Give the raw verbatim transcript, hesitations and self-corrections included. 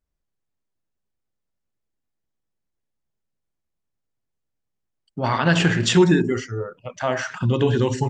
哇，那确实秋季就是它它是很多东西都丰